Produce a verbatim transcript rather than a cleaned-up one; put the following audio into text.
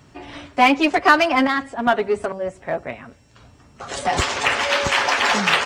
Thank you for coming, and that's a Mother Goose on the Loose program. So.